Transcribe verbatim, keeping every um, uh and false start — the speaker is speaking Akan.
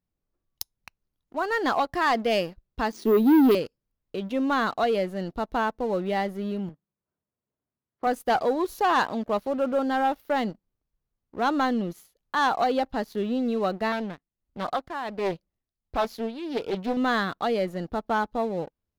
Wana na oka de Pastor Yiye edwuma a oyezin papa pa wo wiaze yi mu. Pastor Owusu a nkrofo dodo nara friend Ramanus a oye Pastor Yinyi wo Ghana na oka de Pastor Yiye edwuma a oyezin papa pa wo